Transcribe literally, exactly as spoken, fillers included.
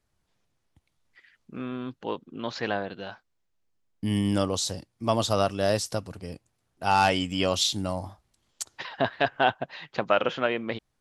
Mm, po- no sé la verdad. No lo sé. Vamos a darle a esta porque... Ay, Dios, no. Chaparro suena bien mexicano.